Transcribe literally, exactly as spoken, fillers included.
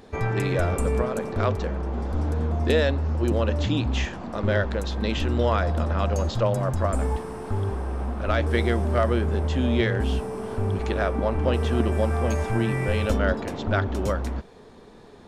the, uh, the product out there. Then we want to teach Americans nationwide on how to install our product. And I figure probably within two years, we could have one point two to one point three million Americans back to work.